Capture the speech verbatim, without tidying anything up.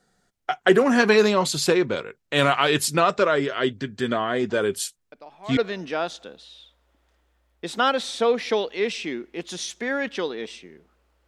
I don't have anything else to say about it. And I, it's not that I, I d- deny that it's... At the heart of injustice, it's not a social issue. It's a spiritual issue.